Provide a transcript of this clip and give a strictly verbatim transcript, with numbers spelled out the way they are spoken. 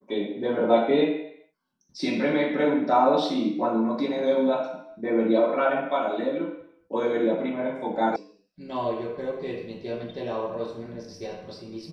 porque de verdad que siempre me he preguntado si cuando uno tiene deudas debería ahorrar en paralelo o debería primero enfocarse. No, yo creo que definitivamente el ahorro es una necesidad por sí mismo.